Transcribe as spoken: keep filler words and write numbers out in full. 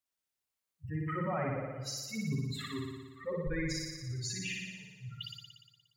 They provide a stimulus for broad-based conversational interest.